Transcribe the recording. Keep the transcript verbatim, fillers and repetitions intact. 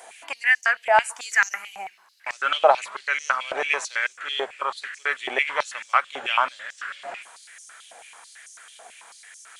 के निरंतर प्रयास किए जा रहे हैं। राजेंद्र हॉस्पिटल हमारे लिए शहर की एक तरफ से पूरे जिले की संभाग की जान है।